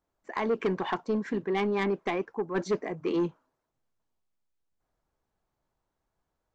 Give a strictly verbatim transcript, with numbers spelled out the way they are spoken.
اسالك انتوا حاطين في البلان يعني بتاعتكم بادجت قد ايه؟